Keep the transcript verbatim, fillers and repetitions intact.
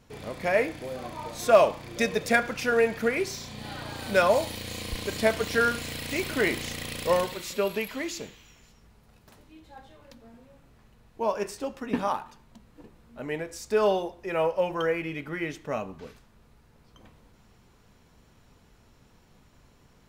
Okay? So, did the temperature increase? No. The temperature decreased, or it's still decreasing. If you touch it, would it burn you? Well, it's still pretty hot. I mean, it's still, you know, over eighty degrees probably.